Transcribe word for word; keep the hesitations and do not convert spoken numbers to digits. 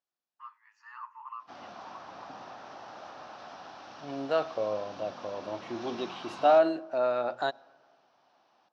D'accord, d'accord. Donc une boule de cristal, heu, un